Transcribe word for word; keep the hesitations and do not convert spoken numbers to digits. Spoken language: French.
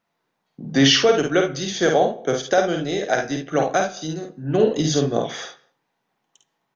Des choix de blocs différents peuvent amener à des plans affines non isomorphes.